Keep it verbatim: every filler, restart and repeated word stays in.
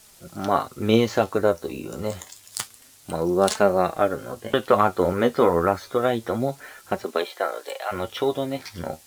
まあ、名作だというね、まあ、噂があるので。それと、あと、メトロラストライトも発売したので、あの、ちょうどね、の